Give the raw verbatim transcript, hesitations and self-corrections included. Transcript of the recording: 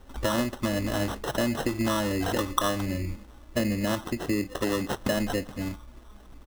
Darkman has extensive knowledge of gunmen and an aptitude towards gun business.